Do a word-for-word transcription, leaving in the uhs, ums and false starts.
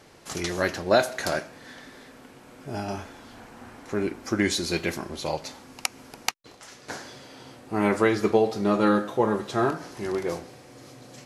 the right to left cut uh, pr produces a different result. Alright, I've raised the bolt another quarter of a turn. Here we go.